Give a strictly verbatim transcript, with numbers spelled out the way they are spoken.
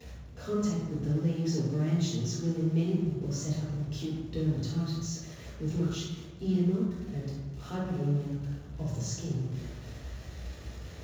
Contact with the leaves or branches will in many people set up an acute dermatitis with much edema and hyperemia of the skin.